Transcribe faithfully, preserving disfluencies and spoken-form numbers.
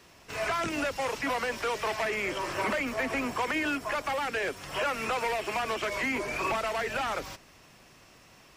Tan deportivamente otro país, veinticinco mil catalanes se han dado las manos aquí para bailar.